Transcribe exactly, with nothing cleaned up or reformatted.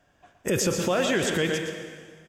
It's a pleasure. It's great to